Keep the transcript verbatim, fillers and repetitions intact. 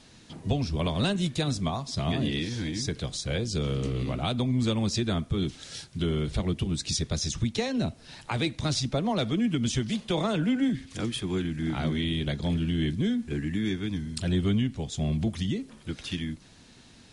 Bonjour. Alors lundi quinze mars, hein, Gagné, oui. sept heures seize, euh, mmh. voilà. Donc nous allons essayer d'un peu de faire le tour de ce qui s'est passé ce week-end, avec principalement la venue de Monsieur Victorin Lulu. Ah oui, c'est vrai, Lulu. Ah oui, la grande Lulu est venue. La Lulu est venue. Elle est venue pour son bouclier. Le petit Lulu.